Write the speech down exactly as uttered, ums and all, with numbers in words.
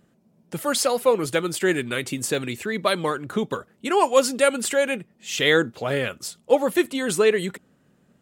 The first cell phone was demonstrated in nineteen seventy-three by Martin Cooper. You know what wasn't demonstrated? Shared plans. Over fifty years later, you can